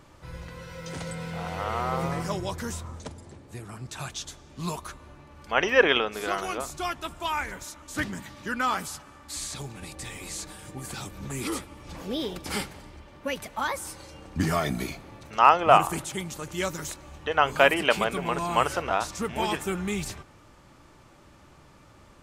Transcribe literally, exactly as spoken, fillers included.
Hellwalkers, they're untouched. Look. மனிதர்கள் வந்துக்கறானுங்க. Start the fires. Sigmund, your knives. So many days without meat. Meat? Wait, us? Behind me. நாங்களா? If they change like the others. டேய் நான் கறி இல்ல மனுஷன்டா. Strip off their meat.